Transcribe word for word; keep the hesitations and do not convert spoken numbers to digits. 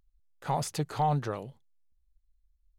Costochondral.